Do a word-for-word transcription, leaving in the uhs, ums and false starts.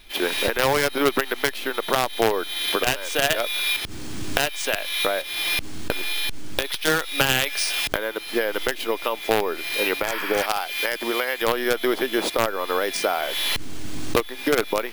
And then all we have to do is bring the mixture and the prop forward for the That's land. set. Yep. That's set. Right. And mixture, mags. And then the, yeah, the mixture will come forward and your mags will go hot. And after we land, all you got to do is hit your starter on the right side. Looking good, buddy.